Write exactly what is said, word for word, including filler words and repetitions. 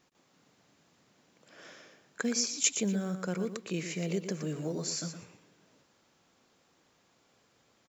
косички на короткие фиолетовые волосы